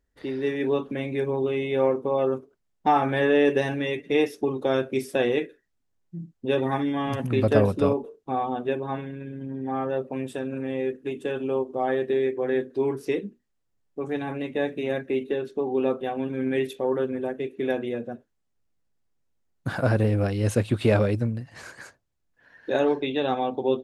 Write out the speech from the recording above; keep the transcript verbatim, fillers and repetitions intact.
चीजें भी बहुत महंगी हो गई और तो और। हाँ, मेरे ध्यान में एक है स्कूल का किस्सा एक। जब हम बताओ टीचर्स बताओ। लोग, हाँ, जब हम हमारे फंक्शन में टीचर लोग आए थे बड़े दूर से, तो फिर हमने क्या किया, टीचर्स को गुलाब जामुन में मिर्च पाउडर मिला के खिला दिया था। अरे भाई ऐसा क्यों किया भाई तुमने? यार वो टीचर हमारे को बहुत